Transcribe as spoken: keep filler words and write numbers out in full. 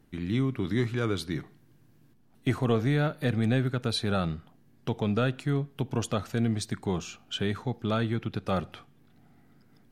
Ηλίου του δύο χιλιάδες δύο. Η χοροδία ερμηνεύει κατά σειράν το κοντάκιο «Το προσταχθένε μυστικός» σε ήχο πλάγιο του Τετάρτου.